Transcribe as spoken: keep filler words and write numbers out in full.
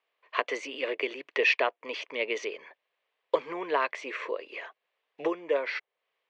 hatte sie ihre geliebte Stadt nicht mehr gesehen. Und nun lag sie vor ihr, wunderschön,